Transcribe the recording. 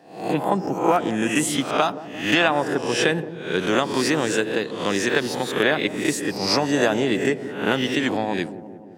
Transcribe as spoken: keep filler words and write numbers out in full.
comprendre pourquoi il ne décide pas, dès la rentrée prochaine, de l'imposer dans les, dans les établissements scolaires. Écoutez, c'était en janvier dernier, il était l'invité du grand rendez-vous.